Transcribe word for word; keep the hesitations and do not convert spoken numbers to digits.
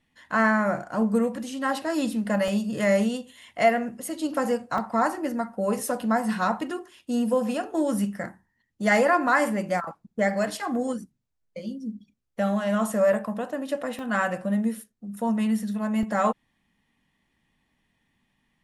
a, a- o grupo de ginástica rítmica, né? E, e aí era, você tinha que fazer a, quase a mesma coisa, só que mais rápido e envolvia música. E aí era mais legal, porque agora tinha música, entende? Então, é, nossa, eu era completamente apaixonada. Quando eu me formei no ensino fundamental,